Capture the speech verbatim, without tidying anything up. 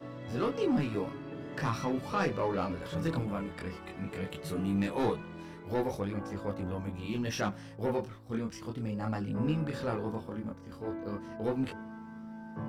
זה לא דמיון, ככה הוא חי בעולם הזה. עכשיו זה כמובן מקרה, מקרה קיצוני מאוד. רוב החולים הפסיכוטיים לא מגיעים לשם, רוב החולים הפסיכוטיים אינם אלימים בכלל, רוב החולים הפסיכוטיים, רוב